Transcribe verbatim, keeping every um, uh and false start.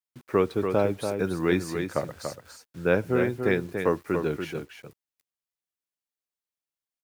prototypes and racing cars, never intended for production.